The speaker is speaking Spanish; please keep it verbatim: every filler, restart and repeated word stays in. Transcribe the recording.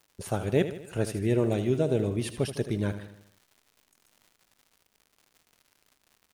Zagreb recibieron la ayuda del obispo Stepinac.